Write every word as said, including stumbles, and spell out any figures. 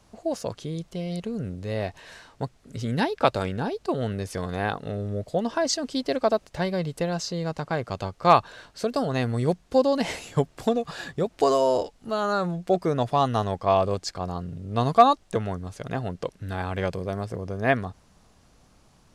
放送を聞いているんで、まあ、いない方はいないと思うんですよね。もう、もうこの配信を聞いてる方って大概リテラシーが高い方か、それともね、もうよっぽどね、よっぽど、よっぽど、まあ、僕のファンなのか、どっちかな、なのかなって思いますよね、ほんと。ありがとうございますということでね、まあ